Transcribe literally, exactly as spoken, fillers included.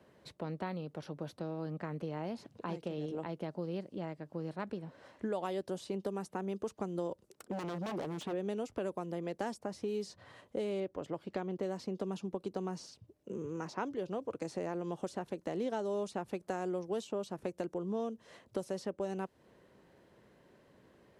espontáneo y, por supuesto, en cantidades, hay, hay, que, ir, hay que acudir y hay que acudir rápido. Luego hay otros síntomas también, pues cuando, menos mal, ya no se ve menos, pero cuando hay metástasis, eh, pues lógicamente da síntomas un poquito más, más amplios, ¿no? Porque se, a lo mejor se afecta el hígado, se afecta los huesos, se afecta el pulmón, entonces se pueden